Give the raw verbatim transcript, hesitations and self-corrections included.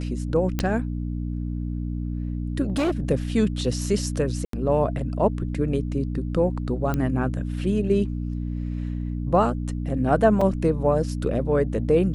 his daughter, to give the future sisters-in-law an opportunity to talk to one another freely, but another motive was to avoid the danger